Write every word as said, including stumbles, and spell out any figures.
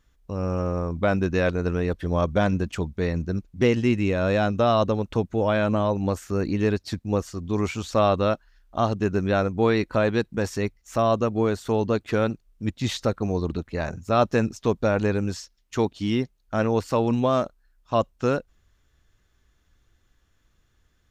Ee, Ben de değerlendirme yapayım abi. Ben de çok beğendim. Belliydi ya. Yani daha adamın topu ayağına alması, ileri çıkması, duruşu sahada. Ah dedim yani Boya'yı kaybetmesek sağda Boya, solda Kön, müthiş takım olurduk yani. Zaten stoperlerimiz çok iyi. Hani o savunma hattı